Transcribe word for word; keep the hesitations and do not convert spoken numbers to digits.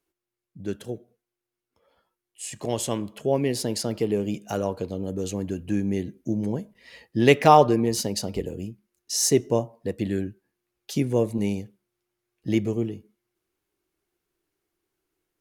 de trop. Tu consommes trois mille cinq cents calories alors que tu en as besoin de deux mille ou moins. L'écart de mille cinq cents calories, ce n'est pas la pilule qui va venir les brûler.